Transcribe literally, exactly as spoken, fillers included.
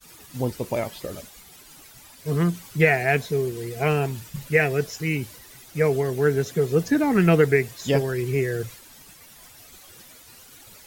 once the playoffs start up. Mm-hmm. Yeah, absolutely. Um, yeah, let's see, yo, where where this goes. Let's hit on another big story yeah. here.